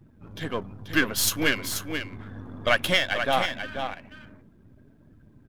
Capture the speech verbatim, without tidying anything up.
take a bit of a swim, swim. But I can't, I die, I die.